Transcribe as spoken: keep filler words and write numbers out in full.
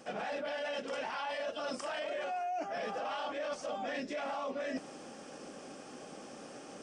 بهالبلد والحايط نصيف، تراب يصب من جهة ومن